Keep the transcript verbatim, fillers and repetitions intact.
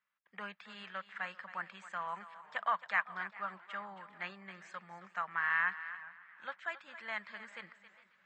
โดยที่รถไฟขบวนที่สองจะออกจากเมืองกวางโจวในหนึ่งชั่วโมงต่อมารถไฟที่แล่นถึงเส้น